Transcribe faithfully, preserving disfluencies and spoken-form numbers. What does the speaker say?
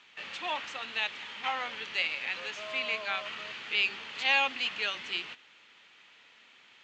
talks on that horrible day and this feeling of being terribly guilty.